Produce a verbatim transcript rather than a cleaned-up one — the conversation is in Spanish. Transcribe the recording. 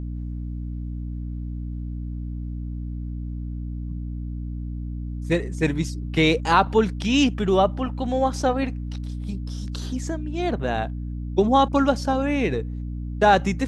Ser- servicio. Que Apple qué, pero Apple, ¿cómo va a saber qué, qué- qué- qué es esa mierda? ¿Cómo Apple va a saber? O sea, a ti te